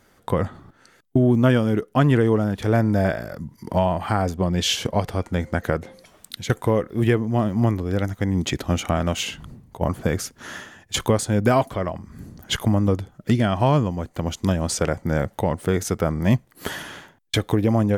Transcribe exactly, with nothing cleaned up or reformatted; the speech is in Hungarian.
Akkor ú, nagyon örül, annyira jó lenne, hogyha lenne a házban, és adhatnék neked. És akkor ugye mondod a gyereknek, hogy nincs itthon sajnos cornflakes. És akkor azt mondja, de akarom. És akkor mondod, igen, hallom, hogy te most nagyon szeretnél cornflakes-et enni. És akkor ugye mondja,